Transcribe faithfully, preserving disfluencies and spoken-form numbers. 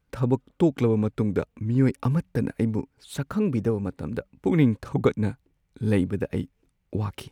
ꯊꯕꯛ ꯇꯣꯛꯂꯕ ꯃꯇꯨꯡꯗ ꯃꯤꯑꯣꯏ ꯑꯃꯠꯇꯅ ꯑꯩꯕꯨ ꯁꯛꯈꯪꯕꯤꯗꯕ ꯃꯇꯝꯗ ꯄꯨꯛꯅꯤꯡ ꯊꯧꯒꯠꯅ ꯂꯩꯕꯗ ꯑꯩ ꯋꯥꯈꯤ꯫